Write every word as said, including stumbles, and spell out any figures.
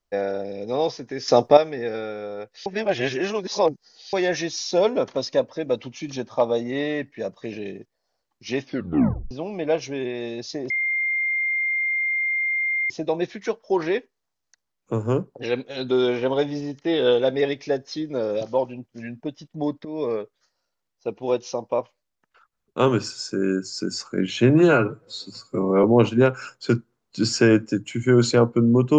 Euh, non, non, c'était sympa, mais euh, mais moi, j'ai j'ai- j'ai voyagé seul parce qu'après, bah, tout de suite, j'ai travaillé, et puis après, j'ai j'ai fait le maison, mais là, je vais, c'est c'est dans mes futurs projets. Mhm. J'aime- euh, de- J'aimerais visiter euh, l'Amérique latine euh, à bord d'une d'une petite moto, euh, ça pourrait être sympa. Ah, mais c'est, ce serait génial. Ce serait vraiment génial. C'est, c'est- tu fais aussi un peu de moto.